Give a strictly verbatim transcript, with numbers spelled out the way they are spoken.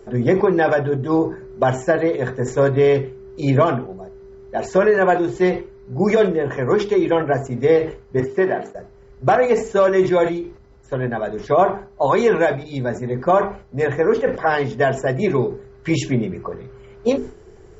یک و نود و دو بر سر اقتصاد ایران اومد. در سال نود و سه گویا نرخ رشد ایران رسیده به سه درصد. برای سال جاری سال نود و چهار آقای ربیعی وزیر کار نرخ رشد پنج درصدی رو پیش بینی میکنه. این